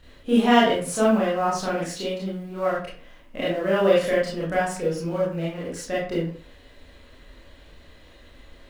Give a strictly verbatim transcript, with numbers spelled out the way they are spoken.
He had in some way lost on exchange in New York, and the railway fare to Nebraska was more than they had expected.